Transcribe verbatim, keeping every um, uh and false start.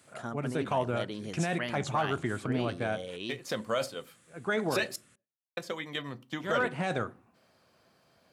what is it called? Uh, kinetic typography or something like that. It's impressive. A great work. So, so we can give him two Garrett credit. Heather.